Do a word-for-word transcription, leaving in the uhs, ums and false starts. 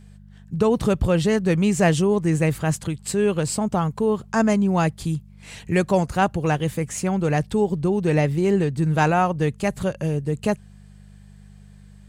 D'autres projets de mise à jour des infrastructures sont en cours à Maniwaki. Le contrat pour la réfection de la tour d'eau de la ville d'une valeur de quatre, euh, de quatre